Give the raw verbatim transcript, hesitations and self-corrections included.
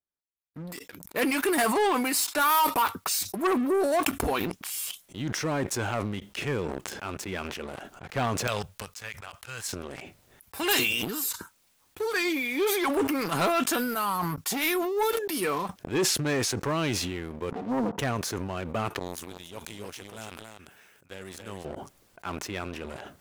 And you can have all of my Starbucks reward points. You tried to have me killed, Auntie Angela. I can't help but take that personally. Please? Please, you wouldn't hurt an auntie, would you? This may surprise you, but on account of my battles with the Yoki Yoshi clan, there is no Auntie Angela.